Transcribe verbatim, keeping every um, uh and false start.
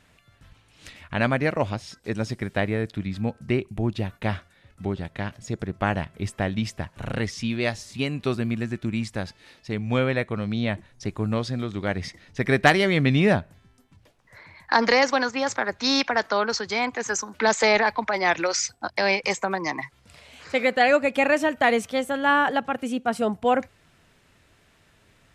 Ana María Rojas es la secretaria de Turismo de Boyacá. Boyacá se prepara, está lista, recibe a cientos de miles de turistas, se mueve la economía, se conocen los lugares. Secretaria, bienvenida. Andrés, buenos días para ti y para todos los oyentes. Es un placer acompañarlos eh, esta mañana. Secretaria, algo que hay que resaltar es que esta es la, la participación por